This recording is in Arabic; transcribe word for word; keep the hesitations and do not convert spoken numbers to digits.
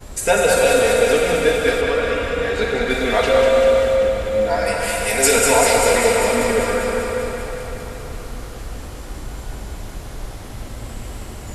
استنى سؤال، اذا كان ديت يعتبر يعني اذا كان ديت من عشرة يعني يعني نزل ألفين وعشرة تقريبا او قبل كده.